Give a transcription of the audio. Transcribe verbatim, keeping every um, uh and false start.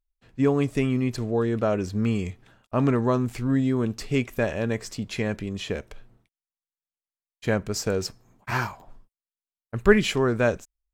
The only thing you need to worry about is me. I'm going to run through you and take that N X T championship. Ciampa says, wow. I'm pretty sure that's